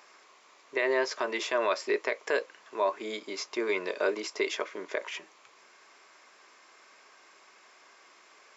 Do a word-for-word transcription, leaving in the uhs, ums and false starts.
Daniel's condition was detected while he is still in the early stage of infection.